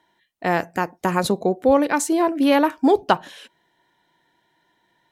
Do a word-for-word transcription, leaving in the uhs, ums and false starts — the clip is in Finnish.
äh, t- tähän sukupuoliasiaan vielä, mutta